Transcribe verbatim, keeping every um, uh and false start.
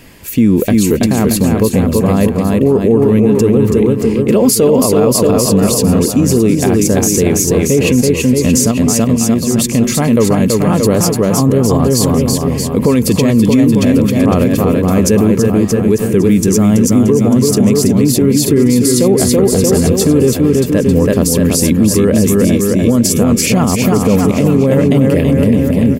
few extra taps when booking a ride or ordering a delivery. It also allows customers to more easily access saved locations, and some, and some users can track a ride's progress on their lock screen. According to Jen Yu, head of product for rides at Uber, with the redesign, Uber wants to make the user experience so effortless and intuitive that more customers see Uber as the one-stop shop for going anywhere and getting anything.